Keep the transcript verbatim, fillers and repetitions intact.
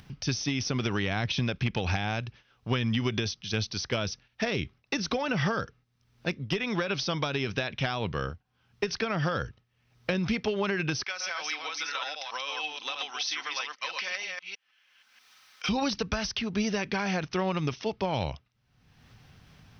to see some of the reaction that people had when you would just, just discuss, hey, it's going to hurt. Like, getting rid of somebody of that caliber, it's going to hurt. And people wanted to discuss how he wasn't an all-pro level receiver. Like, okay, who was the best Q B that guy had throwing him the football?